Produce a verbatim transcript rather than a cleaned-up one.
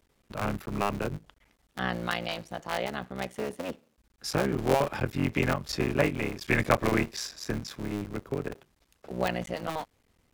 I'm from London. And my name's Natalia and I'm from Mexico City. So what have you been up to lately? It's been a couple of weeks since we recorded. When is it not